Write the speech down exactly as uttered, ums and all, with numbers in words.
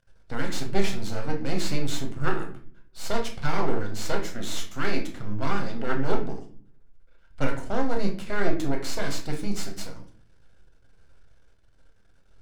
Their exhibitions of it may seem superb. Such power and such restraint combined are noble. But a quality carried to excess defeats itself.